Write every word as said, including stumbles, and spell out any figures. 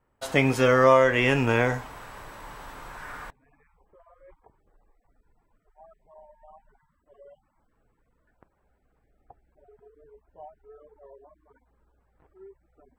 things that are already in there.